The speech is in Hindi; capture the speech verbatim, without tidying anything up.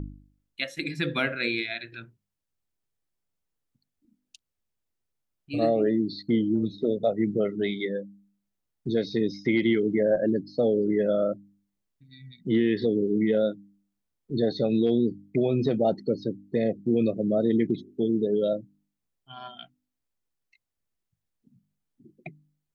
कैसे कैसे बढ़ रही है यार ये सब। हाँ धीरे भाई, इसकी यूज तो काफी बढ़ रही है। जैसे सीरी हो गया, एलेक्सा हो गया, धीरे। ये सब हो गया। जैसे हम लोग फोन से बात कर सकते हैं, फोन हमारे लिए कुछ खोल देगा। हाँ